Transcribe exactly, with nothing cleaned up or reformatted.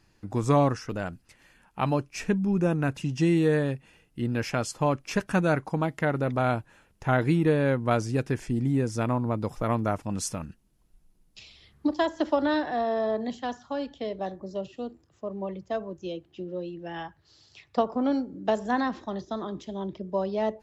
گذار شده. اما چه بوده نتیجه این نشست ها؟ چقدر کمک کرده به تغییر وضعیت فعلی زنان و دختران در افغانستان؟ متاسفانه نشست هایی که برگزار شد فرمالیته بود یک جورایی و تا کنون به زن افغانستان آنچنان که باید